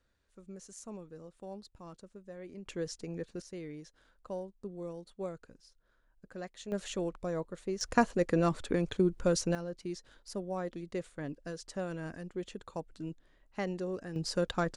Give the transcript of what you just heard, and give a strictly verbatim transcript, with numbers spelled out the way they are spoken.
of Missus Somerville forms part of a very interesting little series called The World's Workers, a collection of short biographies Catholic enough to include personalities so widely different as Turner and Richard Cobden, Handel and Sir Titus